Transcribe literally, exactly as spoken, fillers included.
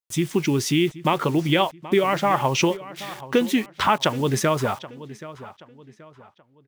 及副主席马可·卢比奥六月二十二号说，根据他掌握的消息啊。